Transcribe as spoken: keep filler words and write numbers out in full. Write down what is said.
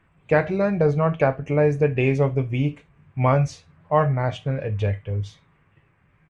Catalan does not capitalize the days of the week, months, or national adjectives.